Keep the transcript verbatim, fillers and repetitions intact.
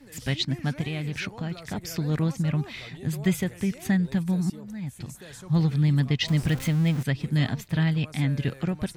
спечних матеріалів шукають капсули розміром з десятицентову монету. Головний медичний працівник Західної Австралії Ендрю Робертсон